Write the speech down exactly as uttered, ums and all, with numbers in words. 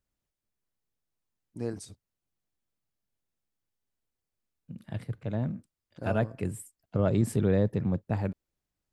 نيلسون. آخر كلام. اه. أركز. رئيس الولايات المتحدة